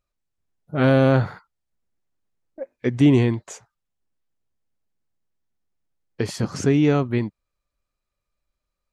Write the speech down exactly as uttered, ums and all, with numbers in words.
آه اديني هنت. الشخصية بنت.